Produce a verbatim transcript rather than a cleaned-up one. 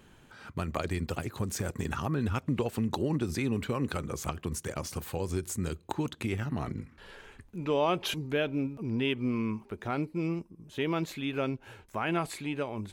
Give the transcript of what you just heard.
Man bei den drei Konzerten in Hameln, Hattendorf und Grohnde sehen und hören kann, das sagt uns der erste Vorsitzende Kurt G. Herrmann. Dort werden neben bekannten Seemannsliedern Weihnachtslieder und